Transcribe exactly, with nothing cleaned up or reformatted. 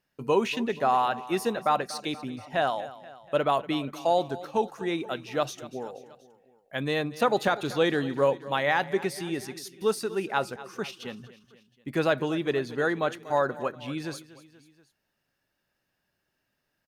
Devotion to God isn't about escaping hell, but about being called to co-create a just world. And then several chapters later, you wrote, my advocacy is explicitly as a Christian, because I believe it is very much part of what Jesus